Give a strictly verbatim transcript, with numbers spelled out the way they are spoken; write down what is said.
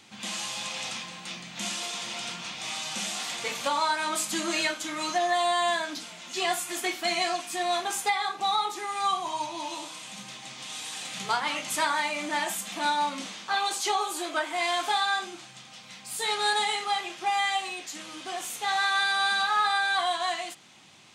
They thought I was too young to rule the land, just as they failed to understand born to rule. My time has come, I was chosen by heaven. Say my name when you pray to the sky.